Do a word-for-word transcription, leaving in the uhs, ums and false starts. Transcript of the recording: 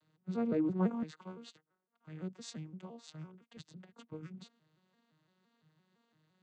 As I lay with my eyes closed, I heard the same dull sound of distant explosions.